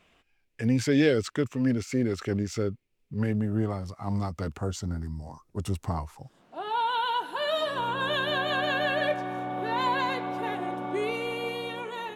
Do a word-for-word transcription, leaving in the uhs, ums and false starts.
And he said, yeah, it's good for me to see this, because he said, made me realize I'm not that person anymore, which was powerful.